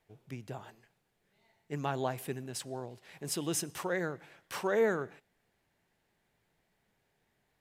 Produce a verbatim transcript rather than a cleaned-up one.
be done in my life and in this world. And so listen, prayer, prayer